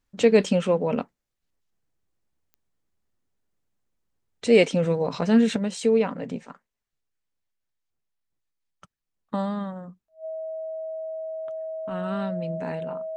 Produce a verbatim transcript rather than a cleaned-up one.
这个听说过了，这也听说过，好像是什么修养的地方。啊啊，明白了。